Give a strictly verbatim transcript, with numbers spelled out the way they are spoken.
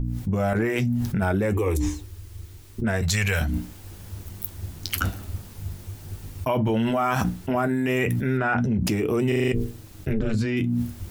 Buhari na Lagos, Nigeria. Ọ bụ nwa nwanne nna nke onye nduzi